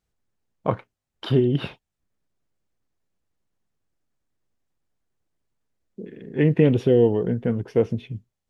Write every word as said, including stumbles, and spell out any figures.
Ok. Eu entendo o seu, eu entendo o que você está sentindo.